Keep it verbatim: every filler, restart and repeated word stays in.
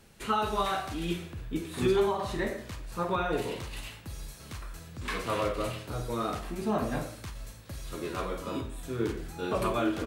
사과, 입, 입술. 사과 확실해? 사과야 이거. 이거 사과일까? 사과. 풍선 아니야? 저기 사과일까? 입술. 너 사과를